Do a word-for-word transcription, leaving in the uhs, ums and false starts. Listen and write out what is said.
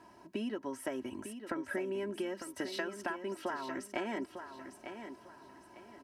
Beatable savings. Beatable from premium savings. gifts from to show-stopping flowers, flowers and flowers and flowers.